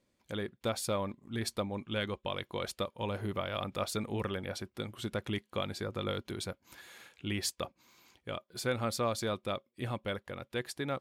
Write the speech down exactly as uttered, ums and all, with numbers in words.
Eli tässä on lista mun Lego-palikoista, ole hyvä ja antaa sen urlin ja sitten kun sitä klikkaa, niin sieltä löytyy se lista. Ja senhän saa sieltä ihan pelkkänä tekstinä